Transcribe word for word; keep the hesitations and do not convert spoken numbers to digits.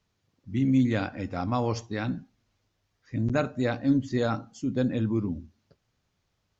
Bi mila eta hamabostean jendartea ehuntzea zuten helburu.